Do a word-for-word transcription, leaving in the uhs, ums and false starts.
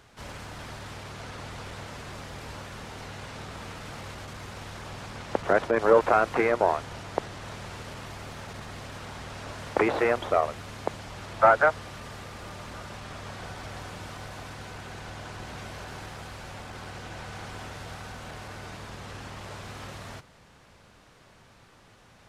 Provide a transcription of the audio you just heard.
Pressman real-time T M on. B C M solid. Roger.